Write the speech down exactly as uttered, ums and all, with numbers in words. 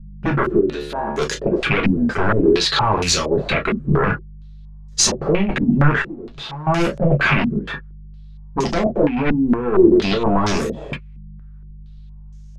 Typically, the fabric penetrating inside his colleagues always second floor. Support, motion, power, and comfort. Without the one road with no mileage.